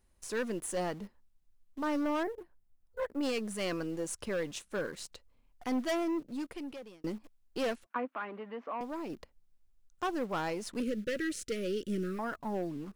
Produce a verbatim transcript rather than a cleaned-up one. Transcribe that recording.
The servant said, "My lord, let me examine this carriage first, and then you can get in if I find it is all right. Otherwise we had better stay in our own."